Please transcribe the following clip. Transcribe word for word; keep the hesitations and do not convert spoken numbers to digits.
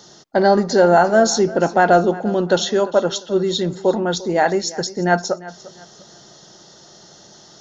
Analitza dades i prepara documentació per a estudis i informes diaris destinats a